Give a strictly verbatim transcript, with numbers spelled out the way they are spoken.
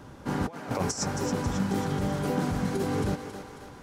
What happens?